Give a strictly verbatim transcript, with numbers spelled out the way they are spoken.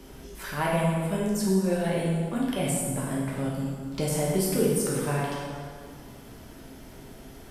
Fragen von ZuhörerInnen und Gästen beantworten. Deshalb bist du jetzt gefragt.